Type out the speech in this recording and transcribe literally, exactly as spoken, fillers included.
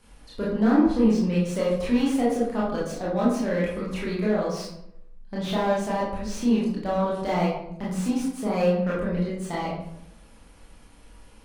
But none pleased me save three sets of couplets I once heard from three girls. And Shahrazad perceived the dawn of day and ceased saying her permitted say.